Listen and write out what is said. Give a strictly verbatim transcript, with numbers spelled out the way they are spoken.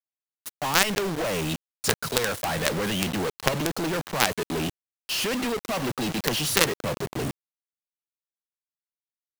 find a way to clarify that, whether you do it publicly or privately. Should do it publicly because you said it publicly.